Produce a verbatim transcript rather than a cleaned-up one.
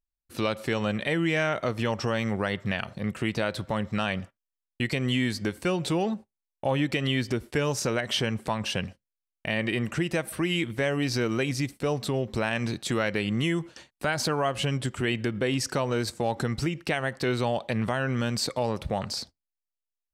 Flood fill an area of your drawing right now in Krita two point nine. You can use the fill tool or you can use the fill selection function. And in Krita three, there is a lazy fill tool planned to add a new, faster option to create the base colors for complete characters or environments all at once.